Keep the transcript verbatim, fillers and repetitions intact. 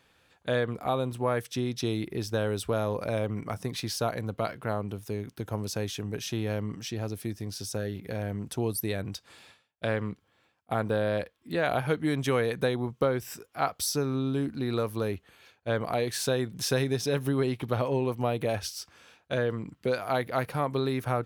Um, Alan's wife Gigi is there as well. Um, I think she's sat in the background of the, the conversation, but she um, she has a few things to say um, towards the end. Um, and uh, yeah, I hope you enjoy it. They were both absolutely lovely. Um, I say say this every week about all of my guests, um, but I, I can't believe how